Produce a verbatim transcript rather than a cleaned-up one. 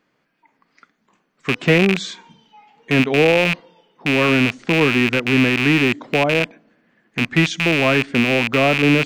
For kings and all who are in authority, that we may lead a quiet and peaceable life in all godliness